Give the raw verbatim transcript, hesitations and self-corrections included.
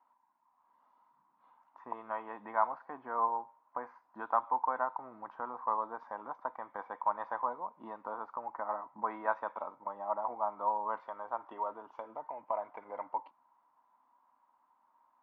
Sí, no, y eh, digamos que yo, pues yo tampoco era como mucho de los juegos de Zelda hasta que empecé con ese juego y entonces como que ahora voy hacia atrás, voy ahora jugando versiones antiguas del Zelda como para entender un poquito.